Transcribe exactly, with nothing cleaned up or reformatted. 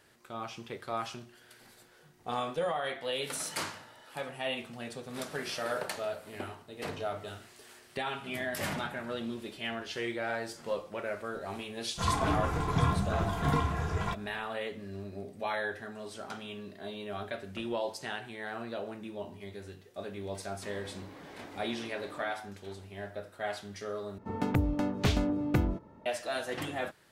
Caution, take caution. Um, they're alright blades. I haven't had any complaints with them. They're pretty sharp, but you know, they get the job done. Down here, I'm not going to really move the camera to show you guys, but whatever. I mean, this is just power and stuff. A mallet and wire terminals. I mean, you know, I've got the DeWalt's down here. I only got one DeWalt in here because the other DeWalt's downstairs. And I usually have the Craftsman tools in here. I've got the Craftsman drill. And yes, guys, I do have